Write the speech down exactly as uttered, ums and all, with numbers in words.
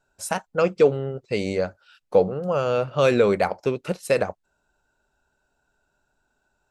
Sách nói chung thì, ờ, cũng, ơ, hơi lười đọc, tôi thích sẽ đọc.